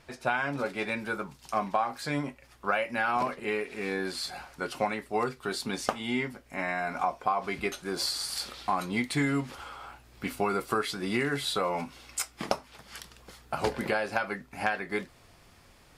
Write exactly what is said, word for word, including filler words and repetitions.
Times I get into the unboxing. Right now it is the twenty-fourth, Christmas Eve, and I'll probably get this on YouTube before the first of the year, so I hope you guys have a, had a good